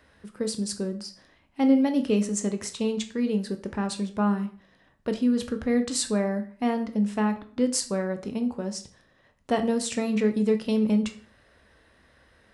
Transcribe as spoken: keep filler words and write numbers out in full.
of Christmas goods, and in many cases had exchanged greetings with the passers-by, but he was prepared to swear, and, in fact, did swear at the inquest, that no stranger either came into